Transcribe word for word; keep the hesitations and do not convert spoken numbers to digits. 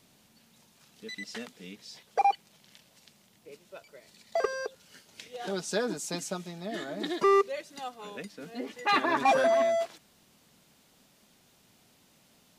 fifty cent piece. Baby butt crack. Yeah. So it says, it says something there, right? There's no hope. I think so.